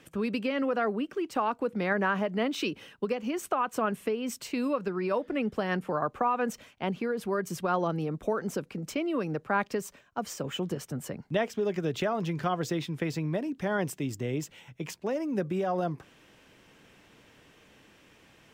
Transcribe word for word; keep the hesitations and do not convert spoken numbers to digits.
We begin with our weekly talk with Mayor Naheed Nenshi. We'll get his thoughts on phase two of the reopening plan for our province and hear his words as well on the importance of continuing the practice of social distancing. Next, we look at the challenging conversation facing many parents these days, explaining the B L M